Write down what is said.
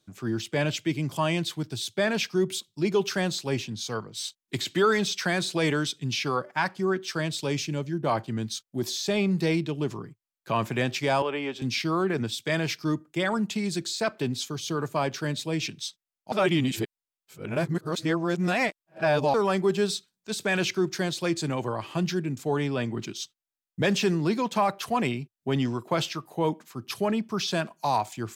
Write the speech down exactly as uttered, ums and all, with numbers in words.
And for your Spanish-speaking clients, with the Spanish Group's legal translation service. Experienced translators ensure accurate translation of your documents with same-day delivery. Confidentiality is ensured, and the Spanish Group guarantees acceptance for certified translations. Although you need to other languages, the Spanish Group translates in over one hundred forty languages. Mention Legal Talk twenty when you request your quote for twenty percent off your